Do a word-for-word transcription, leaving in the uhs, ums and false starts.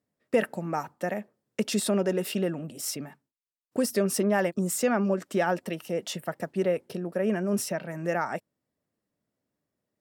per combattere e ci sono delle file lunghissime. Questo è un segnale, insieme a molti altri, che ci fa capire che l'Ucraina non si arrenderà.